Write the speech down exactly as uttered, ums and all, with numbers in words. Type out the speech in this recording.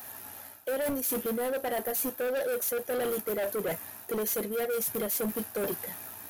Era indisciplinado para casi todo excepto la literatura, que le servía de inspiración pictórica.